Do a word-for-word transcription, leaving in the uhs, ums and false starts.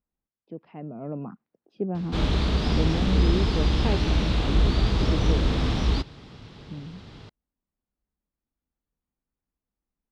就开门了嘛。基本上我们如果太想考虑的就是嗯